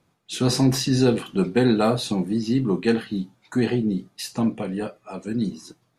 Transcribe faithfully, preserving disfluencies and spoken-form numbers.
Soixante-six œuvres de Bella sont visibles aux Galeries Querini Stampalia à Venise.